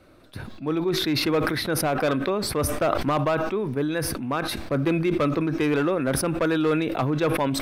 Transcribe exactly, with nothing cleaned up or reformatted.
ములుగు శ్రీ శివకృష్ణ సహకారంతో స్వస్థ మా bath to wellness March పద్దెనిమిది పంతొమ్మిది తేదీలలో నర్సంపల్లిలోని అహుజా ఫార్మ్స్